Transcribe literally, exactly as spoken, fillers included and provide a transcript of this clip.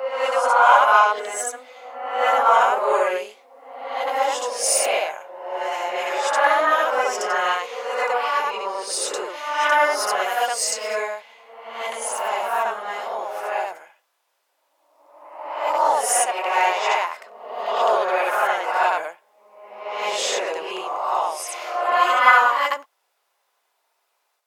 with a lot of optimism, with a lot of worry, and eventual despair. That marriage, but I'm not going to deny that there were happy moments too. Times when I felt secure, and as if I had found my home forever. I called the second guy Jack, and told her to find the cover. Made sure that we didn't calls. But now I'm